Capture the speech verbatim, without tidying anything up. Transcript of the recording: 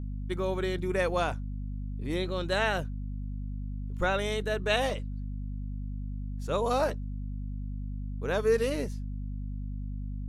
to go over there and do that? Why? If you ain't gonna die, it probably ain't that bad. So what? Whatever it is.